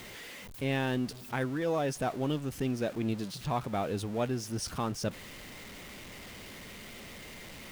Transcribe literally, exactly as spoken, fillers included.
And I realized that one of the things that we needed to talk about is what is this concept